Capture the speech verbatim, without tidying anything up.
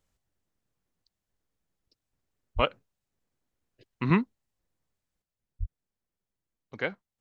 Ouais. Mhm. Ok.